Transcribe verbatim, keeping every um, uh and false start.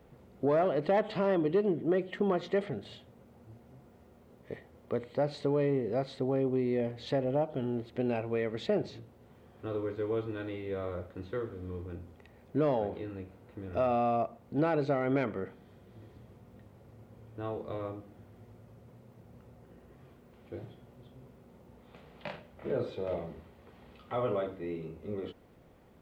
Well, at that time, it didn't make too much difference. But that's the way that's the way we uh, set it up, and it's been that way ever since. In other words, there wasn't any uh, conservative movement no, like, in the community? Uh, not as I remember. Now, um, yes, um, I would like the English